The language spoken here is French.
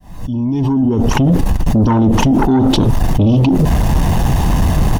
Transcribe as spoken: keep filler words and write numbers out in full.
Il n'évolua plus dans les plus hautes ligues.